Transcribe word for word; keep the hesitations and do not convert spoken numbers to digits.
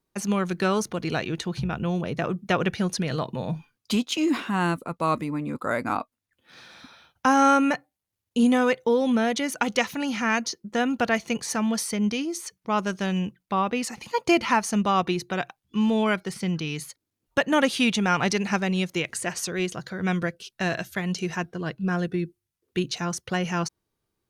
as more of a girl's body, like you were talking about Norway, that would that would appeal to me a lot more. Did you have a Barbie when you were growing up? Um, you know, it all merges. I definitely had them, but I think some were Cindy's rather than Barbies. I think I did have some Barbies, but more of the Cindy's, but not a huge amount. I didn't have any of the accessories. Like I remember a, a friend who had the like Malibu beach house, playhouse.